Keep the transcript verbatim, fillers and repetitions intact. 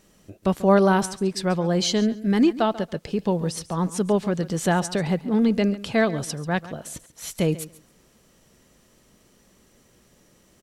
Before last week's revelation, many thought that the people responsible for the disaster had only been careless or reckless, states